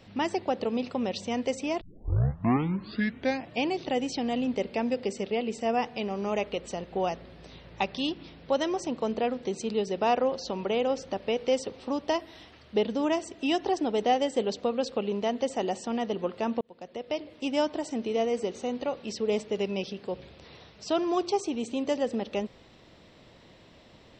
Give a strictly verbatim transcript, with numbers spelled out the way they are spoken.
Más de cuatro mil comerciantes y cita en el tradicional intercambio que se realizaba en honor a Quetzalcóatl. Aquí podemos encontrar utensilios de barro, sombreros, tapetes, fruta, verduras y otras novedades de los pueblos colindantes a la zona del volcán Popocatépetl y de otras entidades del centro y sureste de México. Son muchas y distintas las mercancías